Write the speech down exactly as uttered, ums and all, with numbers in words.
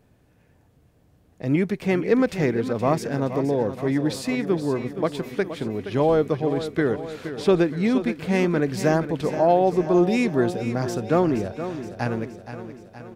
And you became imitators of us and of the Lord, for you received the word with much affliction, with joy of the Holy Spirit, so that you became an example to all the believers in Macedonia and an